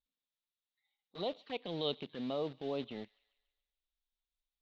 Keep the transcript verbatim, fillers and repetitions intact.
Let's take a look at the MOVE Voyager